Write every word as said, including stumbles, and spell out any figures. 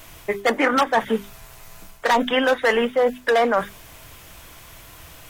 sentirnos así, tranquilos, felices, plenos.